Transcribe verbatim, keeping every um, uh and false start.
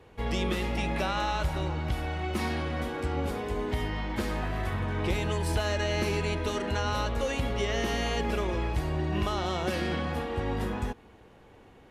Dimenticato che non sarei ritornato indietro mai.